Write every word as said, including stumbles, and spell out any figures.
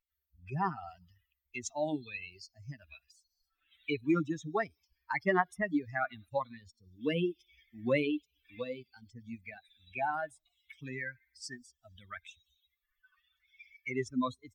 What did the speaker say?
God is always ahead of us. If we'll just wait. I cannot tell you how important it is to wait, wait, wait until you've got God's clear sense of direction. It is the most, it's,